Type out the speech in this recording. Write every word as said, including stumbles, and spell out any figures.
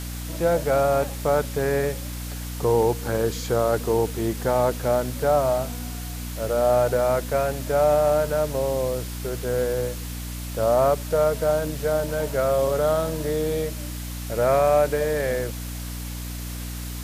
Jagatpate Gopesha Gopika Kanta Radha Kanta Namostute Tapta Kanchana Gaurangi Radhe